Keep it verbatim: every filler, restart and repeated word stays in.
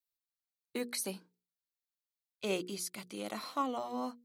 Yksi. Ei iskä tiedä haloo.